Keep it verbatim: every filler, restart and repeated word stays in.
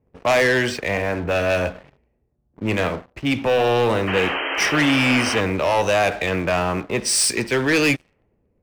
fires and the, you know, people and the trees and all that. And um, it's it's a really